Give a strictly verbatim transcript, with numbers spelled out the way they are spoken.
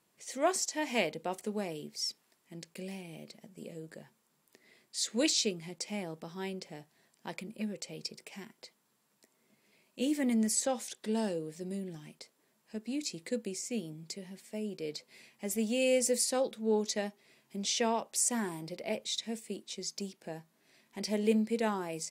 thrust her head above the waves and glared at the ogre, swishing her tail behind her like an irritated cat. Even in the soft glow of the moonlight, her beauty could be seen to have faded, as the years of salt water and sharp sand had etched her features deeper, and her limpid eyes